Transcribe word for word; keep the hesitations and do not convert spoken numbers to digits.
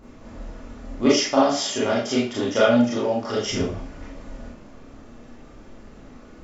Which Bus should I Take to Jalan Jurong Kechil